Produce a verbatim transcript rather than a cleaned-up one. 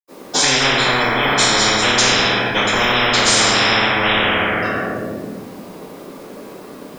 Stephen Karl Marx was invented, the product of some higher writer.